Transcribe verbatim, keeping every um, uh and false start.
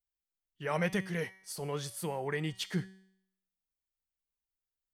やめてくれ、その術は俺に効く。